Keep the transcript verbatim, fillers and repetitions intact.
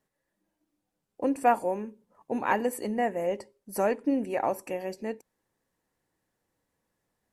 Und warum um alles in der Welt sollten wir ausgerechnet